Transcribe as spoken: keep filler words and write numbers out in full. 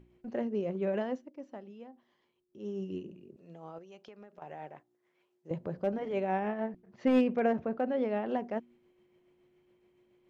en tres días. Yo era de esas que salía y no había quien me parara. Después cuando llegaba, sí, pero después cuando llegaba a la casa